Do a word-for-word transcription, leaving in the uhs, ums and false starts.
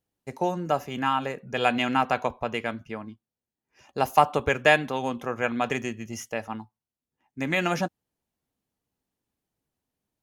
seconda finale della neonata Coppa dei Campioni. L'ha fatto perdendo contro il Real Madrid di Di Stefano. Nel millenovecento